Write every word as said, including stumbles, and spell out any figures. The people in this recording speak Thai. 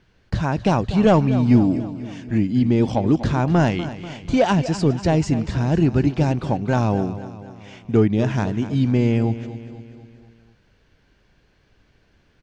ค้าเก่าที่เรามีอยู่หรืออีเมลของลูกค้าใหม่ที่อาจจะสนใจสินค้าหรือบริการของเราโดยเนื้อหาในอีเมล